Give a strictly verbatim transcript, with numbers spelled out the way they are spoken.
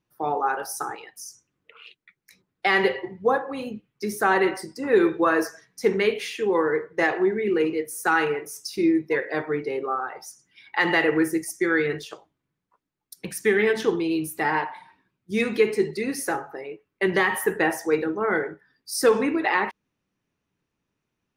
fall out of science. And what we decided to do was to make sure that we related science to their everyday lives and that it was experiential. Experiential means that you get to do something, and that's the best way to learn. So we would actually